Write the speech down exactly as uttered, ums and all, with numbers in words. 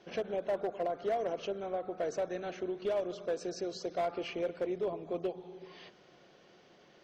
हर्षद मेहता को खड़ा किया और हर्षद मेहता को पैसा देना शुरू किया और उस पैसे से उससे कहा कि शेयर खरीदो, हमको दो।